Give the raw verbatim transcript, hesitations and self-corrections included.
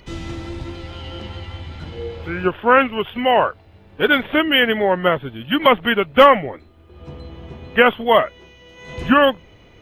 See, your friends were smart. They didn't send me any more messages. You must be the dumb one. Guess what? You're